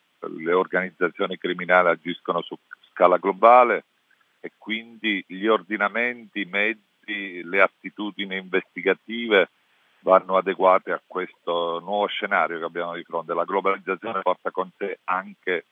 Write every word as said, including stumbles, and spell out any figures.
le organizzazioni criminali agiscono su scala globale e quindi gli ordinamenti, i mezzi, le attitudini investigative vanno adeguate a questo nuovo scenario che abbiamo di fronte. La globalizzazione porta con sé anche